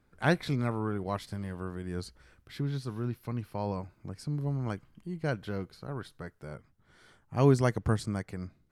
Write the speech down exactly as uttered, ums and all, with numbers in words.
I actually never really watched any of her videos, but she was just a really funny follow. Like some of them, I'm like, you got jokes. I respect that. I always like a person that can